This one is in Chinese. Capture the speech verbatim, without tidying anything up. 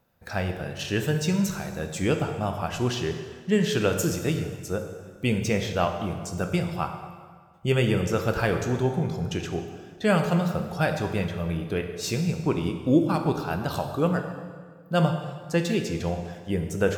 看一本十分精彩的绝版漫画书时，认识了自己的影子，并见识到影子的变化。因为影子和他有诸多共同之处，这让他们很快就变成了一对形影不离、无话不谈的好哥们儿。那么在这集中，影子的